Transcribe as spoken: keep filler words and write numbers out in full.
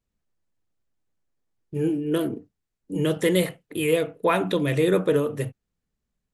No, no tenés idea cuánto me alegro, pero